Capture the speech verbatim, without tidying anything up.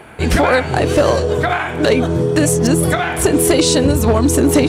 Before I felt like this just sensation, this warm sensation.